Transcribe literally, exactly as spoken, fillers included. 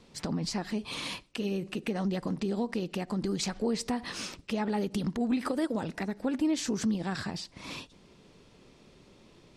Está un mensaje que, que queda un día contigo, que queda contigo y se acuesta, que habla de ti en público, da igual, cada cual tiene sus migajas.